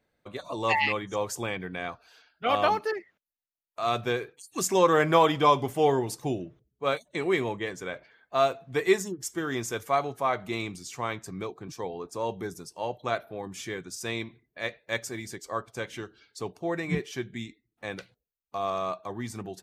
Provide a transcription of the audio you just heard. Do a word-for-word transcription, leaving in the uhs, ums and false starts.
Yeah, I love Thanks. Naughty Dog slander now. No, um, don't they? Uh, the Slaughter and Naughty Dog before it was cool, but you know, we ain't gonna get into that. Uh, the Izzy Experience at five oh five Games is trying to milk control. It's all business. All platforms share the same x eighty-six architecture, so porting it should be an uh, a reasonable